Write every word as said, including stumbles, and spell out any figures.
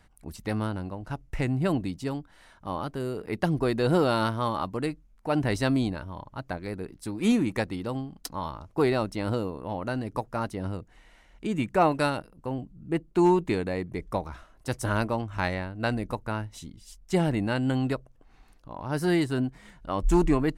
有一点啊，人讲较偏向伫种哦，啊，都会当过就好啊，吼，啊，无咧管太啥物啦，吼，啊，大家都自以为家己拢啊过了真好，哦，咱的国家真好，一直到甲讲要拄着来灭国啊，才知影讲系啊，咱的国家是遮尔啊软弱，哦，啊，所以时阵哦，主张要